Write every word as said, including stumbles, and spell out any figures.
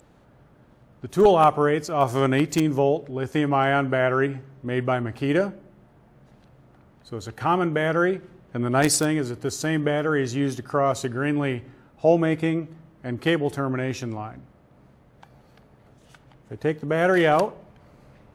The tool operates off of an eighteen volt lithium-ion battery made by Makita. So it's a common battery, and the nice thing is that this same battery is used across a Greenlee hole making and cable termination line. If I take the battery out,